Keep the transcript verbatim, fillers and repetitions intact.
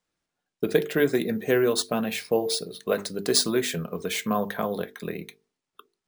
The victory of the Imperial Spanish forces led to the dissolution of the Schmalkaldic League.